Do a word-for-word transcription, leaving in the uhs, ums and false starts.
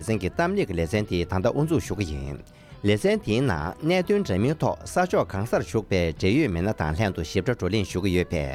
생기 담리 레센티 단다 온주 쇼긴 레센티나 내든 점명토 사쇼 강사 쇼배 제유 메나 단량도 십저 조린 쇼个月배